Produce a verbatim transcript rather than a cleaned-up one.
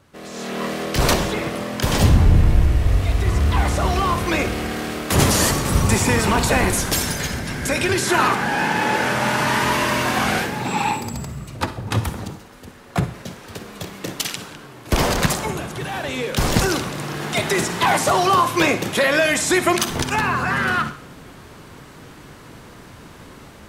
This is my chance. Taking a shot. Let's get out of here. Get this asshole off me. Can't learn shit from...